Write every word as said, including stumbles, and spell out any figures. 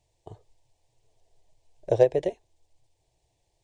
Répétez.